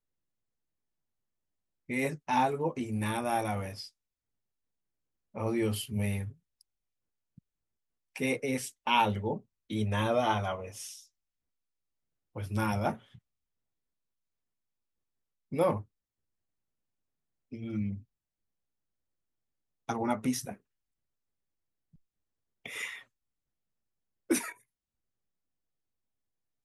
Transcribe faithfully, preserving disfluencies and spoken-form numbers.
¿Qué es algo y nada a la vez? Oh, Dios mío. ¿Qué es algo y nada a la vez? Pues nada. No. Mm, ¿alguna pista?